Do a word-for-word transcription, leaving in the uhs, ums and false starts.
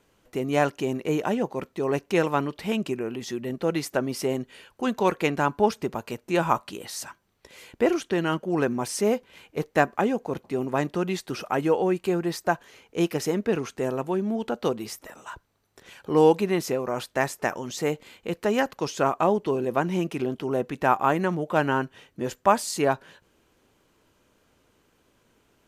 jälkeen ei ajokortti ole kelvannut henkilöllisyyden todistamiseen kuin korkeintaan postipakettia hakiessa. Perusteena on kuulemma se, että ajokortti on vain todistus ajo-oikeudesta, eikä sen perusteella voi muuta todistella. Looginen seuraus tästä on se, että jatkossa autoilevan henkilön tulee pitää aina mukanaan myös passia